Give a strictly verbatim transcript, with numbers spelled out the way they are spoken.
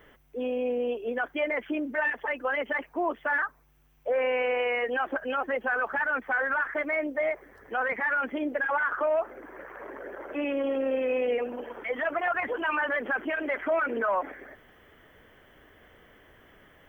y, y nos tiene sin plaza, y con esa excusa eh, nos, nos desalojaron salvajemente, nos dejaron sin trabajo, y yo creo que es una malversación de fondo.